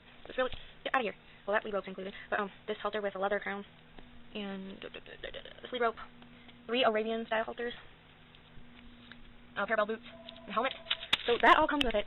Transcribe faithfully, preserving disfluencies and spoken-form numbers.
This really, get out of here. Well, that lead rope's included, but um, this halter with a leather crown, and da, da, da, da, da, this lead rope, three Arabian style halters, uh, pair of bell boots, and a helmet. So that all comes with it.